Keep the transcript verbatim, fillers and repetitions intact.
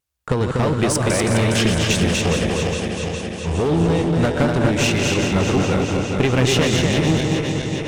Колыхал бескрайнее пшеничное поле. Волны, накатывающие друг на друга, превращали Ниву